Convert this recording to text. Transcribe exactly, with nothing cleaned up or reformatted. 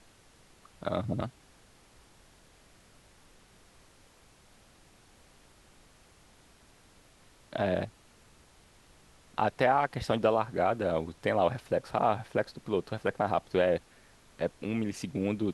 Aham. É. Até a questão da largada, o- tem lá o reflexo. Ah, reflexo do piloto, o reflexo mais rápido é, é um milissegundo